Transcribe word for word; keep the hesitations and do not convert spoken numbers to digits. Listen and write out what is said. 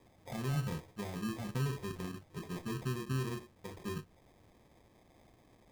However, while rehabilitating, it was later revealed that he